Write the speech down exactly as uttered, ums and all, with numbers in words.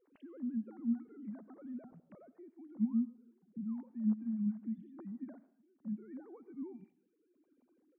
experimentar una realidad paralela para que Fusamon no entre en una crisis de ira. En realidad, Waterloo